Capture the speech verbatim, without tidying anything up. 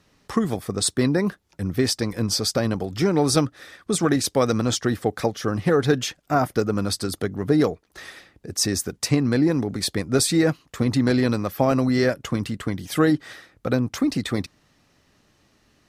Approval for the spending, Investing in Sustainable Journalism, was released by the Ministry for Culture and Heritage after the Minister's big reveal. It says that ten million dollars will be spent this year, twenty million dollars in the final year, twenty twenty-three, but in twenty twenty